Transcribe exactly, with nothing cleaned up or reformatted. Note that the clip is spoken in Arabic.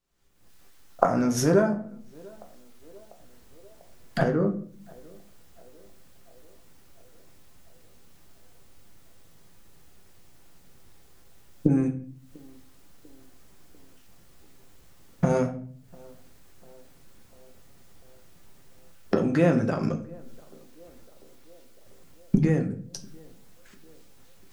انزلها. حلو. مم. ها. طب جامد عم. جامد.